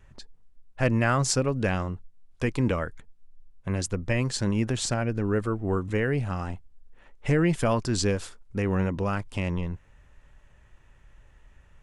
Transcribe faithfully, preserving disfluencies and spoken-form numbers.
had now settled down, thick and dark, and as the banks on either side of the river were very high, Harry felt as if they were in a black canyon.